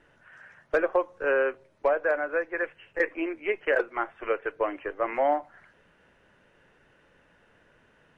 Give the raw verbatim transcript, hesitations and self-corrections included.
ولی خب باید در نظر گرفت که این یکی از محصولات بانکه و ما